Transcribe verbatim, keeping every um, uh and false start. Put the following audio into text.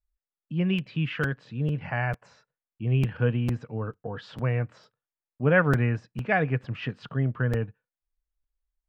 you need t-shirts, you need hats, you need hoodies or, or swants, whatever it is, you got to get some shit screen printed.